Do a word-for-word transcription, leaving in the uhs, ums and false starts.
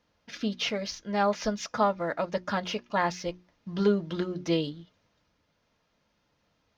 features Nelson's cover of the country classic "Blue, Blue Day".